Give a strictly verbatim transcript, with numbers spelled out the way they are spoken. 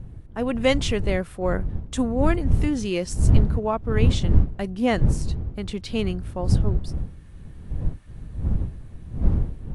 I would venture, therefore, to warn enthusiasts in cooperation against entertaining false hopes.